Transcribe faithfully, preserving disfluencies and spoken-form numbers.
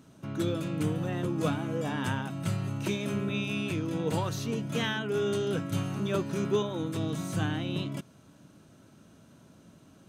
夢は君を欲しがる欲望のサイン